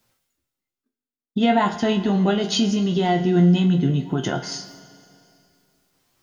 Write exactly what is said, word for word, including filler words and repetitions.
یه وقتایی دنبال چیزی میگردی و نمیدونی کجاست.